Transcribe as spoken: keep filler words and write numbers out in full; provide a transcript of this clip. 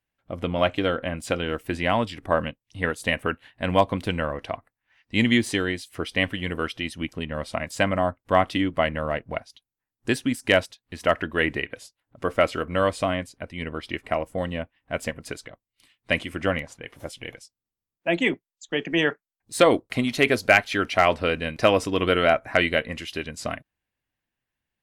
of the Molecular and Cellular Physiology Department here at Stanford, and welcome to NeuroTalk, the interview series for Stanford University's weekly neuroscience seminar brought to you by Neurite West. This week's guest is Doctor Gray Davis, a professor of neuroscience at the University of California at San Francisco. Thank you for joining us today, Professor Davis. Thank you. It's great to be here. So, can you take us back to your childhood and tell us a little bit about how you got interested in science?